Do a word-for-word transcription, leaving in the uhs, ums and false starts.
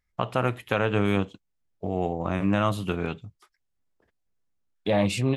Patara kütere dövüyordu. Oo, hem de nasıl dövüyordu? Yani şimdi